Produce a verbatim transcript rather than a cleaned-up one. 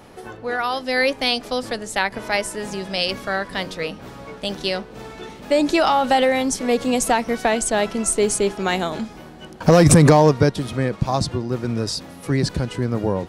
We're all very thankful for the sacrifices you've made for our country. Thank you. Thank you all veterans for making a sacrifice so I can stay safe in my home. I'd like to thank all the veterans who made it possible to live in this freest country in the world.